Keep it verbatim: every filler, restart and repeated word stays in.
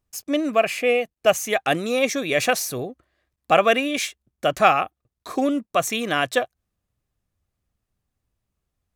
अस्मिन् वर्षे तस्य अन्येषु यशस्सु परवरिश् तथा खून् पसीना च।